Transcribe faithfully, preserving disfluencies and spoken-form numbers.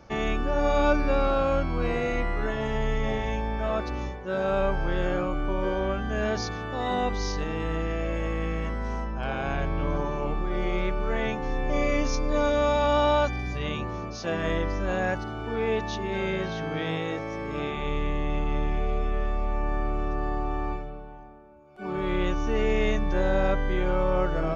Alone we bring not the willfulness of sin, and all we bring is nothing save that which is within, within the pure